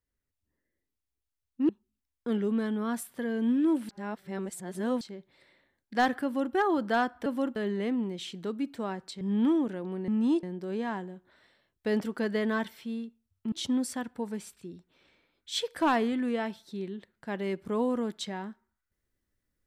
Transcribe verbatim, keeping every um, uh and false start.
În lumea noastră nu avea mesazăuce, dar că vorbea odată vorbă lemne și dobitoace, nu rămâne nici îndoială, pentru că de n-ar fi, nici nu s-ar povesti. Și caii lui Achil, care prorocea,